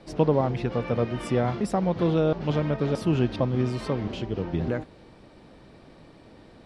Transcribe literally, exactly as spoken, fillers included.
Spodobała mi się ta tradycja i samo to, że możemy też służyć Panu Jezusowi przy grobie.